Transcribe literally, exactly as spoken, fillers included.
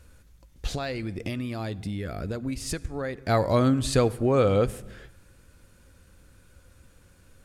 play with any idea that we separate our own self-worth